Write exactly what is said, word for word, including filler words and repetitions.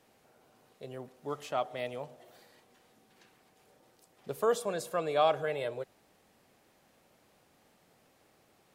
in your workshop manual. The first one is from the Ad Horiniem.